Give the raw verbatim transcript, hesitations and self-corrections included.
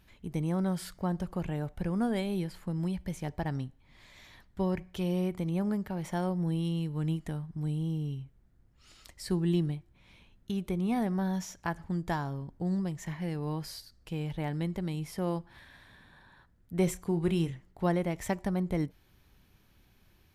y tenía unos cuantos correos, pero uno de ellos fue muy especial para mí porque tenía un encabezado muy bonito, muy sublime, y tenía además adjuntado un mensaje de voz que realmente me hizo descubrir cuál era exactamente el